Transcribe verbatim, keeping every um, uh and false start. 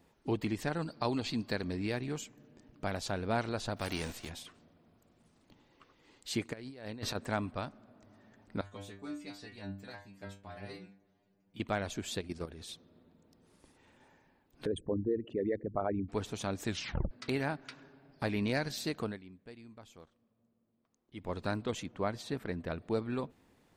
Utilizaron a unos intermediarios para salvar las apariencias. Si caía en esa trampa, las consecuencias serían trágicas para él y para sus seguidores. Responder que había que pagar impuestos al César era alinearse con el imperio invasor y, por tanto, situarse frente al pueblo